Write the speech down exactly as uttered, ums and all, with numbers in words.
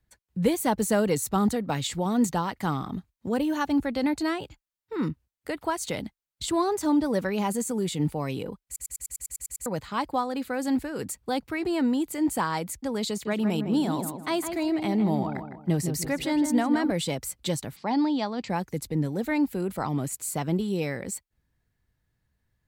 This episode is sponsored by Schwans dot com. What are you having for dinner tonight? Hmm, good question. Schwans Home Delivery has a solution for you. With high-quality frozen foods like premium meats and sides, delicious ready-made meals, ice cream, and more. No subscriptions, no memberships, just a friendly yellow truck that's been delivering food for almost seventy years.